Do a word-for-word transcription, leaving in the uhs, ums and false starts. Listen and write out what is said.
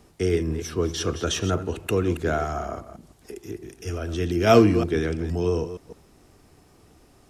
en su exhortación apostólica Evangelii Gaudium, que de algún modo